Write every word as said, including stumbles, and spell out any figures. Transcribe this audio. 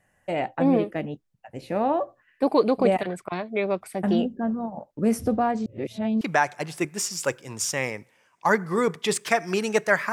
てアメリうん。カに行ったでしょ。どこ、どこ行っで、たんですか留学アメリ先？カのウェストバージニア、社員 back, I just think this is like insane. Our group just kept meeting at their house.